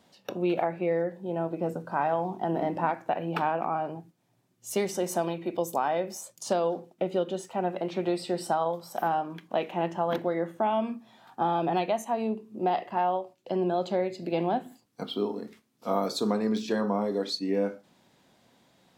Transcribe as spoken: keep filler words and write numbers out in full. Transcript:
we are here, you know, because of Kyle and the impact that he had on seriously so many people's lives. So if you'll just kind of introduce yourselves, um, like kind of tell like where you're from, um, and I guess how you met Kyle in the military to begin with. Absolutely. Uh, so my name is Jeremiah Garcia.